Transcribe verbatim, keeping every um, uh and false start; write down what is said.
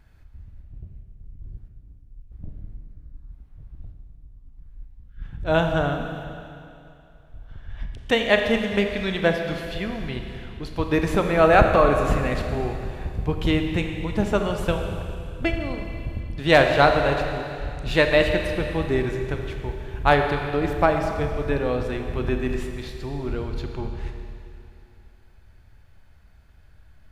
Aham. Tem, é porque ele meio que no universo do filme, os poderes são meio aleatórios, assim, né? Tipo, porque tem muito essa noção bem viajada, né? Tipo, genética de superpoderes. Então, tipo, ah, eu tenho dois pais superpoderosos, aí o poder deles se mistura, ou tipo.